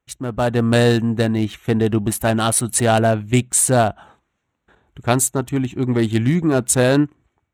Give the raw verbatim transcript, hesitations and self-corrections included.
nicht mehr bei dir melden, denn ich finde, du bist ein asozialer Wichser. Du kannst natürlich irgendwelche Lügen erzählen,